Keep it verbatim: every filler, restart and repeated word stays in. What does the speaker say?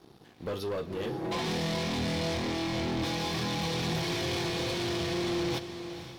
Bardzo ładnie.